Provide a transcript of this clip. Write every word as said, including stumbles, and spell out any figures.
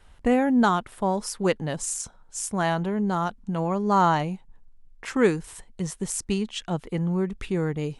Bear not false witness, slander not nor lie. Truth is the speech of inward purity.